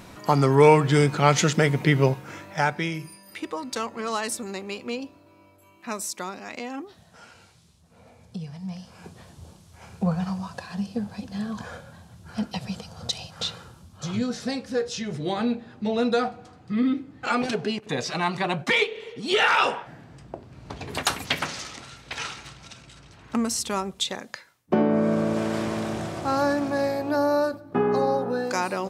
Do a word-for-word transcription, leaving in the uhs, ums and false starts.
On the road, doing concerts, making people happy. People don't realize when they meet me how strong I am. You and me, we're gonna walk out of here right now, and everything will change. Do you think that you've won, Melinda? Hmm? I'm gonna beat this, and I'm gonna beat you! I'm a strong chick. I may not always God only